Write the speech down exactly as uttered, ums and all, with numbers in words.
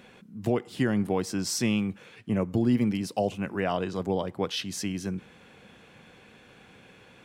vo- hearing voices, seeing, you know, believing these alternate realities of, well, like what she sees. And